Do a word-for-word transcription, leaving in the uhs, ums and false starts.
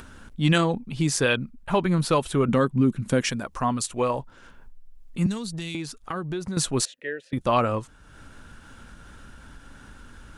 "You know," he said, helping himself to a dark blue confection that promised well, "in those days, our business was scarcely thought of.